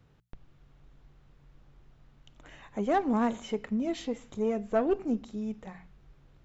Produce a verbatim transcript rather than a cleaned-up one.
а я мальчик мне шесть лет зовут никита